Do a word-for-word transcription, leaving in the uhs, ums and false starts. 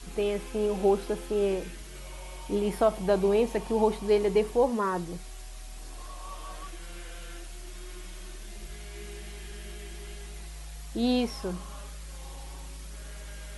tem assim o rosto assim, ele sofre da doença que o rosto dele é deformado. Isso.